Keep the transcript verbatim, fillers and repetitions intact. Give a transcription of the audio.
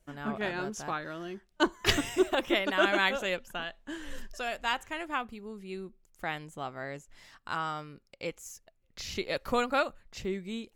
Now okay, I'm spiraling. Okay, now I'm actually upset. So that's kind of how people view Friends lovers. Um, it's ch- quote unquote chuggy